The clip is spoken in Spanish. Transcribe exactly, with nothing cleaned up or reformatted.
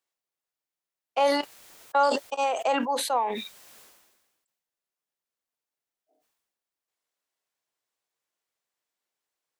El, lo de el buzón.